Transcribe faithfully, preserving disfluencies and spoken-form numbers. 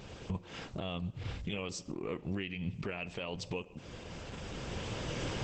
Um, you know, I was reading Brad Feld's book.